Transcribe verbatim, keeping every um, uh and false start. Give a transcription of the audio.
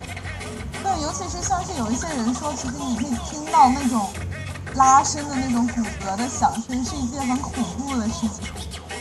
对，尤其是像是有一些人说，其实你可以听到那种拉伸的那种骨骼的响声，是一件很恐怖的事情。